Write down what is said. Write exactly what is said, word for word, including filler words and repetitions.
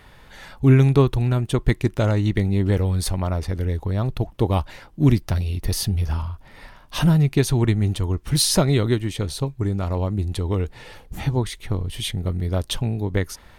울릉도 동남쪽 백기 따라 이백 리 외로운 섬 하나 새들의 고향 독도가 우리 땅이 됐습니다. 하나님께서 우리 민족을 불쌍히 여겨주셔서 우리나라와 민족을 회복시켜 주신 겁니다. 천구백삼